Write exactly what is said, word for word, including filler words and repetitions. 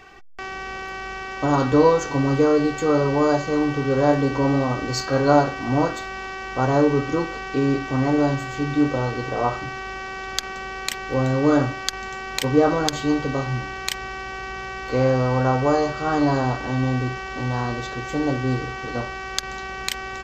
Ah, dos, como ya he dicho, voy a hacer un tutorial de cómo descargar mods para Eurotruck y ponerlo en su sitio para que trabajen. Pues bueno, copiamos la siguiente página, que os la voy a dejar en la, en el, en la descripción del vídeo, perdón.